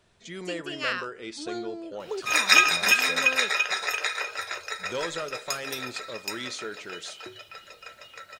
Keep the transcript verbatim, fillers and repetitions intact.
You may remember a single point. Those are the findings of researchers.